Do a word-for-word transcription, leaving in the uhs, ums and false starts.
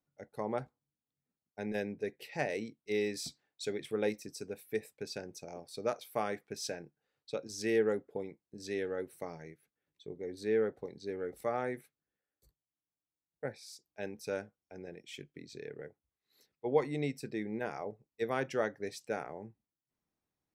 a comma, and then the K is, so it's related to the fifth percentile, so that's five percent, so that's zero point zero five. So we'll go zero point zero five, press enter, and then it should be zero. But what you need to do now, if I drag this down,